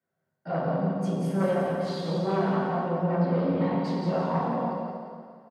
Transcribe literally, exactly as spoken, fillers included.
呃，几次食物呀，然后就感觉也还是比较好的。